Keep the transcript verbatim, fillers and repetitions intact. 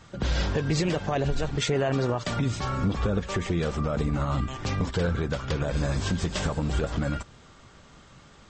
Bizim de paylaşacak bir şeylerimiz var. Biz müxtəlif köşe yazılarıyla, müxtəlif redaktörlərlə, kimsə kitabın düzəltməni